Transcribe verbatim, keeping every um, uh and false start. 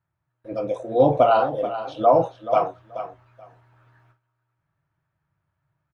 en donde jugó para, para Slough Town.